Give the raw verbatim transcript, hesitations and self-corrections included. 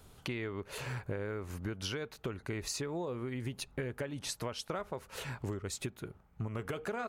в бюджет только и всего, ведь количество штрафов вырастет многократно.